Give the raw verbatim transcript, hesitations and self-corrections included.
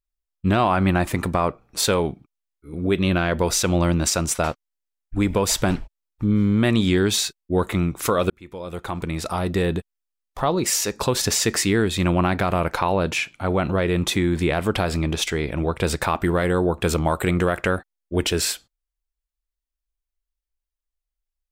No, I mean, I think about, so Whitney and I are both similar in the sense that we both spent many years working for other people, other companies. I did probably six, close to six years. You know, when I got out of college, I went right into the advertising industry and worked as a copywriter, worked as a marketing director, which is